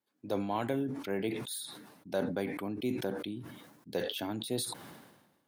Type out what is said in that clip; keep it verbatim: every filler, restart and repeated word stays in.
The model predicts that by twenty thirty, the chances